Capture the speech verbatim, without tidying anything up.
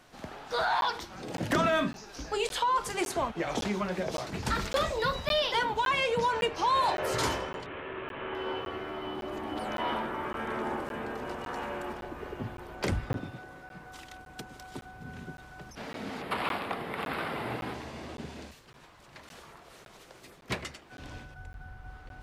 God! Got him! Will you talk to this one? Yeah, I'll see you when I get back. I've done nothing! Then why are you on report?